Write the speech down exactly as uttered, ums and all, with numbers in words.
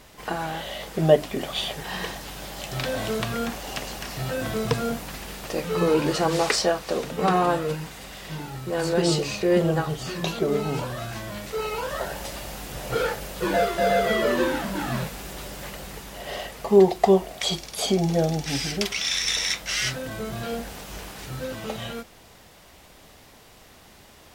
emellertid. Такой или самнарсиарту маами намассиллуиннар луинна коко титсиннерни